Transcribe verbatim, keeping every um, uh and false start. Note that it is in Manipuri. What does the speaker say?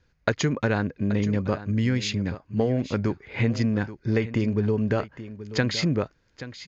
ꯑꯆꯨꯝ ꯑꯔꯥꯟ ꯅꯩꯅꯕ ꯃꯤꯑꯣꯏꯁꯤꯡꯅ ꯃꯑꯣꯡ ꯑꯗꯨ ꯍꯦꯟꯖꯤꯟꯅ ꯂꯩꯇꯦꯡꯕ ꯂꯣꯝꯗ ꯆꯪꯁꯤꯟꯕ